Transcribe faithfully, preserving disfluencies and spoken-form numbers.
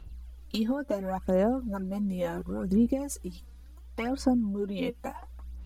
Hijo de Rafael Garmendia Rodríguez y Elsa Murrieta.